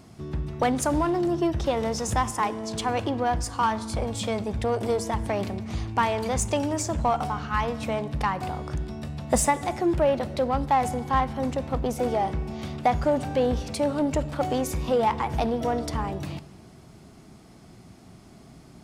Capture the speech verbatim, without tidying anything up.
When someone in the U K loses their sight, the charity works hard to ensure they don't lose their freedom by enlisting the support of a highly trained guide dog. The centre can breed up to one thousand five hundred puppies a year. There could be two hundred puppies here at any one time.